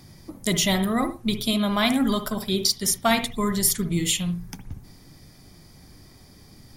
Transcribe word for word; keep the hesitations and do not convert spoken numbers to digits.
"The General" became a minor local hit despite poor distribution.